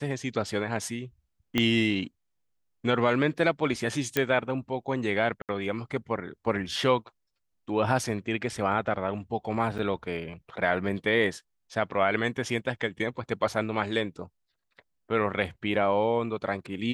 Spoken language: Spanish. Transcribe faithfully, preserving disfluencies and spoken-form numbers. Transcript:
en situaciones así y normalmente la policía sí te tarda un poco en llegar, pero digamos que por, el- por el shock tú vas a sentir que se van a tardar un poco más de lo que realmente es. O sea, probablemente sientas que el tiempo esté pasando más lento, pero respira hondo,